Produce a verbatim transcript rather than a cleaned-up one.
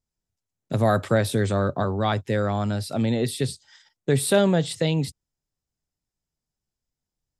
of our oppressors are are right there on us. I mean, it's just there's so much things